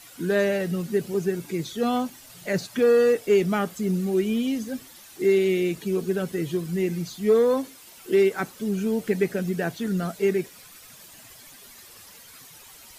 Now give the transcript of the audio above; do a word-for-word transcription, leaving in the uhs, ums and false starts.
Le, nous avons posé la question, est-ce que et Martine Moïse, et, qui représentait Jovenel Lissio, et a toujours Québec candidature dans l'élection